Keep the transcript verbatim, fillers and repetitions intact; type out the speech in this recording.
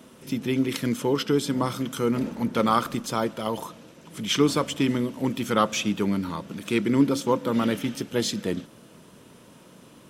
die dringlichen Vorstöße machen können und danach die Zeit auch für die Schlussabstimmungen und die Verabschiedungen haben. Ich gebe nun das Wort an meine Vizepräsidentin.